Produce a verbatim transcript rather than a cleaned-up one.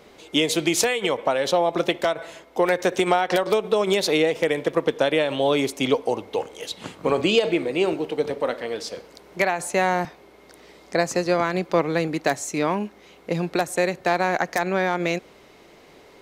y en sus diseños. Para eso vamos a platicar con esta estimada Clara Ordóñez. Ella es gerente propietaria de moda y estilo Ordóñez. Buenos días, bienvenida, un gusto que estés por acá en el set. Gracias, gracias Giovanni por la invitación. Es un placer estar acá nuevamente.